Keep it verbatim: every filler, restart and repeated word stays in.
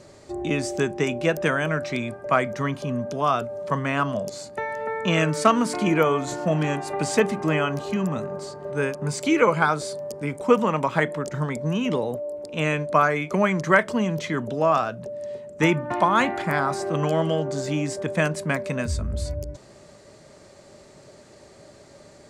is that they get their energy by drinking blood from mammals. And some mosquitoes home in specifically on humans. The mosquito has the equivalent of a hypodermic needle, and by going directly into your blood, they bypass the normal disease defense mechanisms.